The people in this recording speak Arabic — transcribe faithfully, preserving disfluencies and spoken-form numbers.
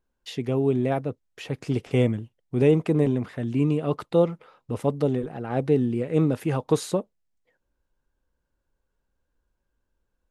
جو اللعبة بشكل كامل. وده يمكن اللي مخليني اكتر بفضل الالعاب اللي يا اما فيها قصة.